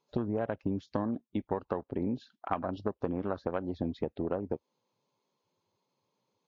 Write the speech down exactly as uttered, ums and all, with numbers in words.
Va estudiar a Kingston i Port-au-Prince abans d'obtenir la seva llicenciatura i doctorat.